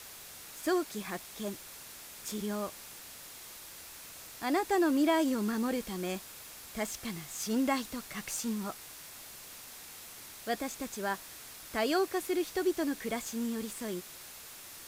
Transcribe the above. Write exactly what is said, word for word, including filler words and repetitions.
早期発見、治療。あなたの未来を守るため、確かな信頼と確信を。私たちは多様化する人々の暮らしに寄り添い、